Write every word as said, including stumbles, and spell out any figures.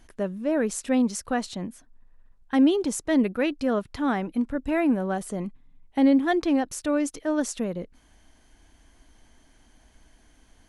the very strangest questions. I mean to spend a great deal of time in preparing the lesson and in hunting up stories to illustrate it.